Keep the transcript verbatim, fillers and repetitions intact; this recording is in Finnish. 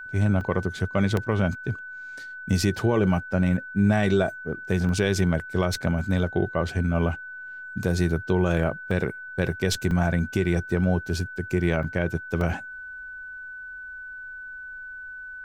hinnankorotuksia, joka on iso prosentti. Niin siitä huolimatta, niin näillä, tein semmoisen esimerkkilaskelman, että niillä kuukausihinnoilla, mitä siitä tulee ja per, per keskimäärin kirjat ja muut ja sitten kirjaan käytettävä